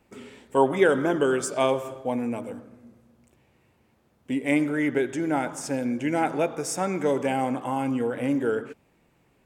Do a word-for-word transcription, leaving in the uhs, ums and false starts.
For we are members of one another. Be angry, but do not sin. Do not let the sun go down on your anger,